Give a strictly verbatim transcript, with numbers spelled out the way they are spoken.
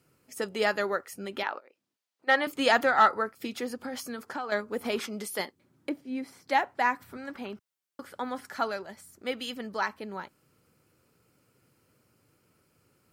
of the other works in the gallery. None of the other artwork features a person of color with Haitian descent. If you step back from the painting, it looks almost colorless, maybe even black and white.